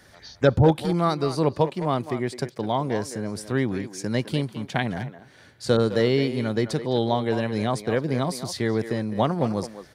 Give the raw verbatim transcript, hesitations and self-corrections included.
The Pokemon, those little Pokemon figures took the longest, and it was three weeks, and they came from China. So they, you know, they took a little longer than everything else, but everything else was here within, one of them was